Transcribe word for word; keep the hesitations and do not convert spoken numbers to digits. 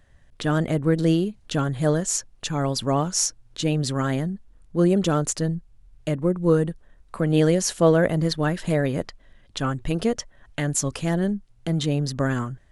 John Edward Lee, John Hillis, Charles Ross, James Ryan, William Johnston, Edward Wood, Cornelius Fuller and his wife Harriet, John Pinkett, Ansel Cannon, and James Brown.